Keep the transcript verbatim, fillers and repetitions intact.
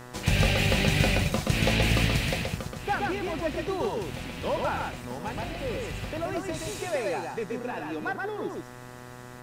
Cambiemos de actitud. No más, no más. Te lo dice Quique Vega de tu Radio Mar Plus.